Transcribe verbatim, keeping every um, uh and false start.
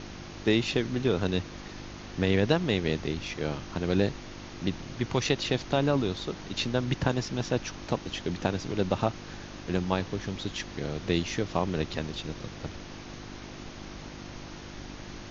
değişebiliyor. Hani meyveden meyveye değişiyor. Hani böyle bir, bir poşet şeftali alıyorsun. İçinden bir tanesi mesela çok tatlı çıkıyor. Bir tanesi böyle daha böyle mayhoşumsu çıkıyor. Değişiyor falan böyle kendi içinde tatlı.